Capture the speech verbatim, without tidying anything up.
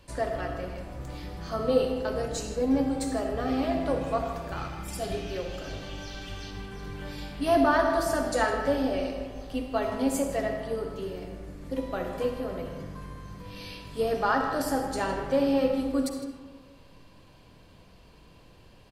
कर पाते हैं। हमें अगर जीवन में कुछ करना है तो वक्त का सदुपयोग करें। यह बात तो सब जानते हैं कि पढ़ने से तरक्की होती है, फिर पढ़ते क्यों नहीं। यह बात तो सब जानते हैं कि कुछ